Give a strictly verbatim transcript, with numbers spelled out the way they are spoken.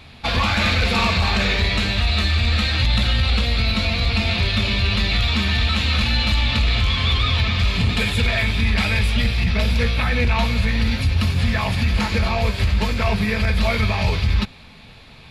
Die alles gibt, die Welt mit deinen Augen sieht, sie auf die Kacke haut und auf ihre Träume baut.